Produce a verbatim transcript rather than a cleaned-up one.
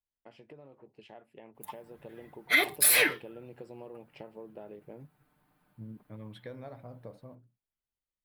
عشان كده انا كنتش عارف يعني، ما كنتش عايز اكلمكم، كنت حتى صلاح بيكلمني كذا مره ما كنتش عارف ارد عليه، فاهم. مم. انا المشكله ان انا حضرت عصام.